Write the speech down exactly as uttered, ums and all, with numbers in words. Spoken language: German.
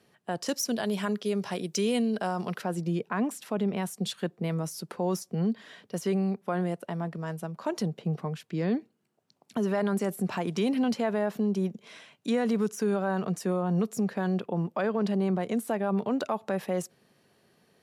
äh, Tipps mit an die Hand geben, ein paar Ideen ähm, und quasi die Angst vor dem ersten Schritt nehmen, was zu posten. Deswegen wollen wir jetzt einmal gemeinsam Content-Ping-Pong spielen. Also wir werden uns jetzt ein paar Ideen hin und her werfen, die ihr, liebe Zuhörerinnen und Zuhörer, nutzen könnt, um eure Unternehmen bei Instagram und auch bei Facebook